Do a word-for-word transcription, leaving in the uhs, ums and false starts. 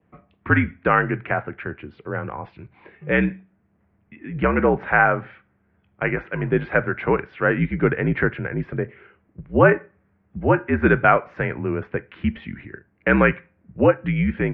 pretty darn good Catholic churches around Austin. And young adults have, I guess, I mean, they just have their choice, right? You could go to any church on any Sunday. What, what is it about Saint Louis that keeps you here? And like, what do you think